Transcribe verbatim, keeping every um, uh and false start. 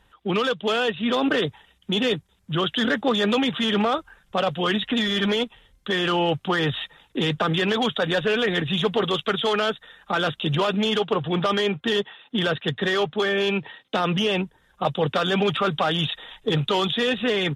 uno le pueda decir, hombre, mire, yo estoy recogiendo mi firma para poder inscribirme, pero pues eh, también me gustaría hacer el ejercicio por dos personas a las que yo admiro profundamente y las que creo pueden también aportarle mucho al país. Entonces, eh,